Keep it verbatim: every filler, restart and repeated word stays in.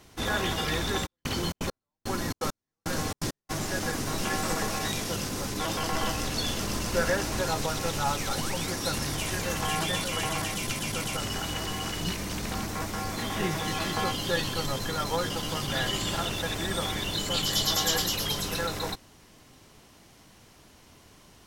Per essere abbandonata completamente nel millenovecentosettanta. I critici sostengono che la Voice of America serviva principalmente a diffondere la